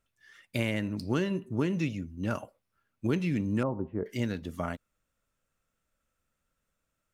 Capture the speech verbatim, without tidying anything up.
And when when do you know? When do you know that you're in a divine